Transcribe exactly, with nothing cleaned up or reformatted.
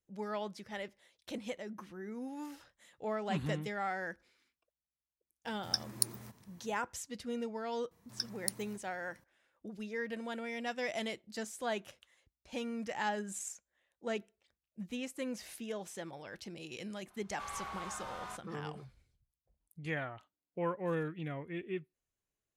worlds you kind of can hit a groove, or like mm-hmm. that there are um, gaps between the worlds where things are weird in one way or another. And it just like pinged as like, these things feel similar to me in like the depths of my soul somehow. Yeah. Or, or, you know, it, it